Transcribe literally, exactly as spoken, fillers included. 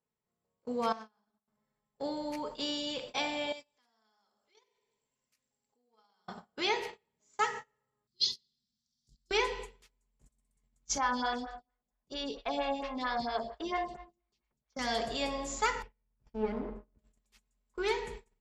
của u i e của viết sắc viết chờ i e n yên chờ yên sắc kiến quyết